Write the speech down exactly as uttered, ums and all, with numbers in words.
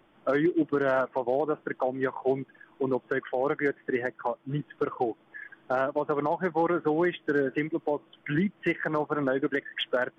auch über von wo das der Camion kommt und ob es Gefahrengüter drin hat, nichts bekommen. Äh, was aber nach wie vor so ist, der Simpelplatz bleibt sicher noch für einen Augenblick gesperrt.